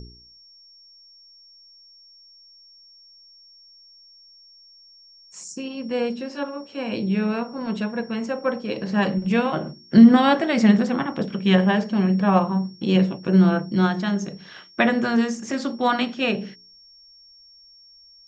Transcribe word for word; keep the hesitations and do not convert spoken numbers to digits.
Sí, de hecho es algo que yo veo con mucha frecuencia porque, o sea, yo no veo televisión entre semana, pues porque ya sabes que uno el trabajo y eso, pues no da, no da chance. Pero entonces se supone que